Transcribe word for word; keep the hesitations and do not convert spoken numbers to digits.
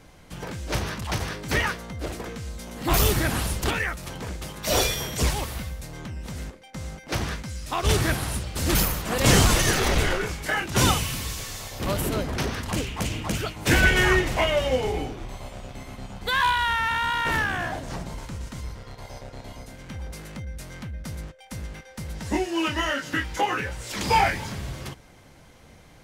Who will emerge victorious? Fight!